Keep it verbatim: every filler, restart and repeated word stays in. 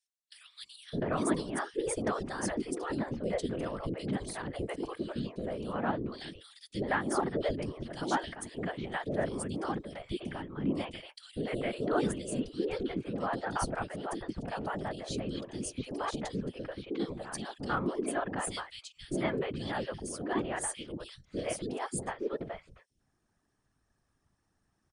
România este o țară situată pe centrul pe cursul inferior al Dunării, la nord de peninsula balcanică și la țărmul nord-vest al Mării Negre. Teritoriul ei este situată aproape toată suprafața deltei Dunării și partea sudică și centrală a munților Carpați. Se învecinează cu Bulgaria la sud, Serbia la sud-vest.